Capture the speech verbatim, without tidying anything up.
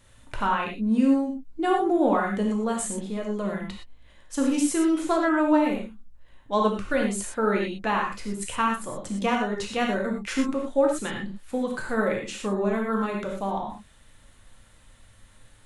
Kai knew no more than the lesson he had learned, so he soon fluttered away, while the prince hurried back to his castle to gather together a troop of horsemen full of courage for whatever might befall.